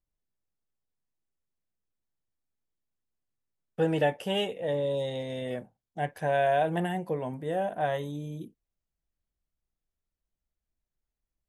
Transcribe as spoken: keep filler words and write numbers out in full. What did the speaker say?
Pues mira que eh, acá, al menos en Colombia, hay